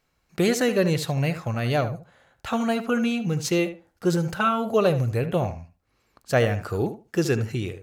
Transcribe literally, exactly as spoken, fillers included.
बे जायगानि संनाय-खावनायाव थावनायफोरनि मोनसे गोजोनथाव गलायमोन्देर दं, जाय आंखौ गोजोन होयो।